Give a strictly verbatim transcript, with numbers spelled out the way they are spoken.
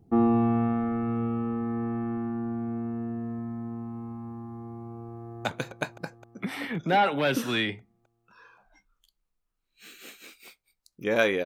Not Wesley. Yeah, yeah.